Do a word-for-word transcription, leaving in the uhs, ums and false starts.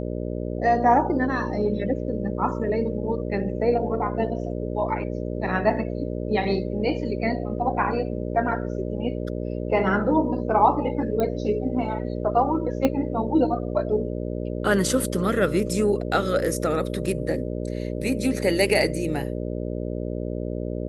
آه، تعرفي ان انا يعني عرفت ان في عصر ليلى مراد كانت ليلى مراد عندها غسالة اطباق عادي، كان عندها تكييف. يعني الناس اللي كانت من طبقه عاليه في المجتمع في الستينات كان عندهم الاختراعات اللي احنا دلوقتي شايفينها، يعني تطور، بس هي كانت موجوده برضه في وقتهم. انا شفت مرة فيديو أغ... استغربته جدا. فيديو لثلاجة قديمة.